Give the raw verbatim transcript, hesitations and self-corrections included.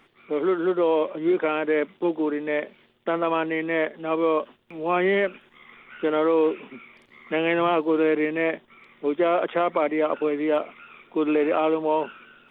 လွတ်တော်အရေးခံရတဲ့ပုဂ္ဂိုလ်တွေနဲ့တန်တမာနေနဲ့နောက်ပြီးဝါရင်ကျွန်တော်တို့နိုင်ငံတော်ကိုယ်စားလှယ်တွေနဲ့ဟိုကြအခြားပါတီအဖွဲ့အစည်းကကိုယ်စားလှယ်တွေအားလုံးပေါင်း